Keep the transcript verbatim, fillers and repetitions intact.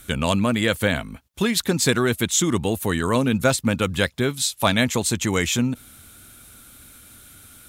On Money F M. Please consider if it's suitable for your own investment objectives, financial situation,